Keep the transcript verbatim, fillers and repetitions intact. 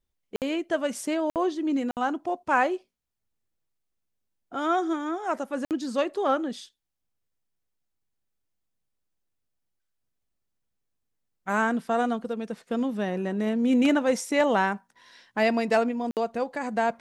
Eita, vai ser hoje, menina, lá no Popeye. Aham, ela tá fazendo dezoito anos. Ah, não fala não, que eu também tô ficando velha, né? Menina, vai ser lá. Aí a mãe dela me mandou até o cardápio